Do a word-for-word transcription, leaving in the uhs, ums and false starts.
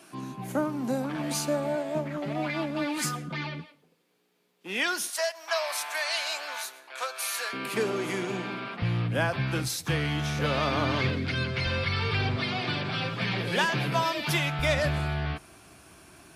from themselves. You said no strings could secure you at the station. Platform ticket